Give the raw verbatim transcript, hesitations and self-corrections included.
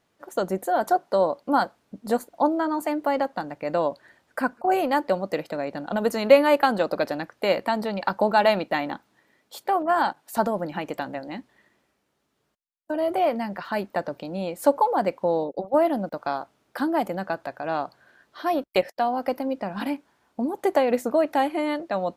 こそ実はちょっと、まあ、女、女の先輩だったんだけど、かっこいいなって思ってる人がいたの。あの別に恋愛感情とかじゃなくて、単純に憧れみたいな人が茶道部に入ってたんだよね。それでなんか入った時に、そこまでこう覚えるのとか考えてなかったから、入って蓋を開けてみたら、あれ思ってたよりすごい大変って思っ